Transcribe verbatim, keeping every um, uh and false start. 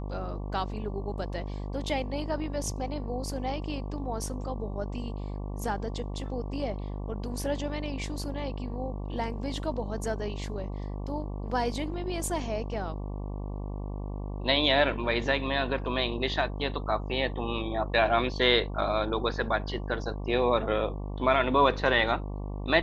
काफ़ी लोगों को पता है। तो चेन्नई का भी बस मैंने वो सुना है कि एक तो मौसम का बहुत ही ज़्यादा चिपचिप होती है, और दूसरा जो मैंने इशू सुना है कि वो लैंग्वेज का बहुत ज़्यादा इशू है। तो वाइजैग में भी ऐसा है क्या? नहीं यार, वाइजैग में अगर तुम्हें इंग्लिश आती है तो काफी है, तुम यहाँ पे आराम से अ, लोगों से बातचीत कर सकती हो और अ, तुम्हारा अनुभव अच्छा रहेगा। मैं